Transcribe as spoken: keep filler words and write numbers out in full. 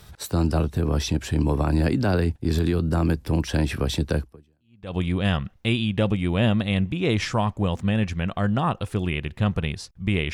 standardy właśnie przejmowania i dalej, jeżeli oddamy tą część właśnie tak jak powiedziałem. E W M. A E W M and B A Schrock Wealth Management are not affiliated companies. B A